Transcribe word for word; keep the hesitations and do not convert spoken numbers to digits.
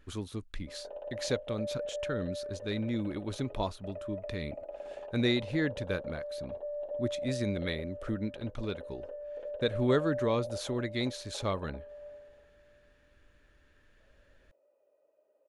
proposals of peace, except on such terms as they knew it was impossible to obtain, and they adhered to that maxim, which is in the main prudent and political, that whoever draws the sword against his sovereign